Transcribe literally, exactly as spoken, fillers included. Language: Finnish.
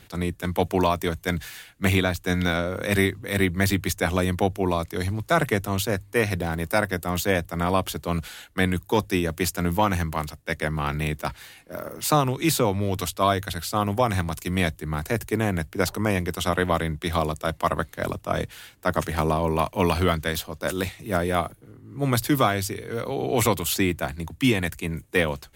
mutta niiden populaatioiden, mehiläisten eri, eri mesipistehlajien populaatioihin. Mutta tärkeää on se, että tehdään ja tärkeää on se, että nämä lapset on mennyt kotiin ja pistänyt vanhempansa tekemään niitä. Saanut isoa muutosta aikaiseksi, saanut vanhemmatkin miettimään, että hetkinen, että pitäisikö meidänkin tuossa rivarin pihalla tai parvekkeella tai takapihalla olla, olla hyönteishotelli. Ja, ja mun mielestä hyvä osoitus siitä, että niin kuin pienetkin teot